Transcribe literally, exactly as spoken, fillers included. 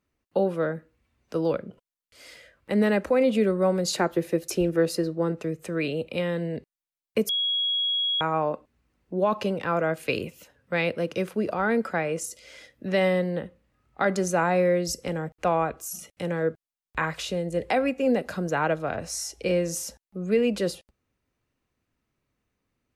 over the Lord. And then I pointed you to Romans chapter fifteen, verses one through three. And it's about walking out our faith, right? Like if we are in Christ, then our desires and our thoughts and our actions and everything that comes out of us is really just